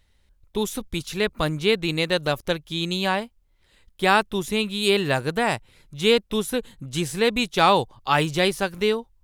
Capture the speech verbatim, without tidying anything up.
तुस पिछले पं'जें दिनें दे दफतर की नेईं आए? क्या तुसें गी एह् लगदा ऐ जे तुस जिसलै बी चाहो आई-जाई सकदे ओ?